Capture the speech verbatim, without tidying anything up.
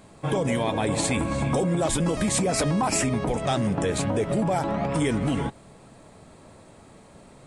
Antonio Amaicí, con las noticias más importantes de Cuba y el mundo.